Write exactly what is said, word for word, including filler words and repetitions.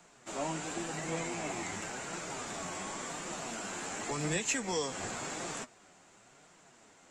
O ne ki bu?